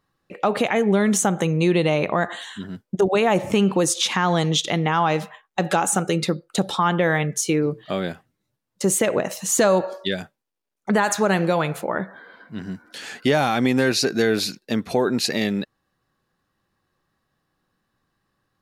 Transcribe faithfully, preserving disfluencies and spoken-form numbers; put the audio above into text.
okay, I learned something new today, or mm-hmm. the way I think was challenged. And now I've, I've got something to, to ponder and to, oh yeah, to sit with. So yeah, that's what I'm going for. Mm-hmm. Yeah. I mean, there's, there's importance in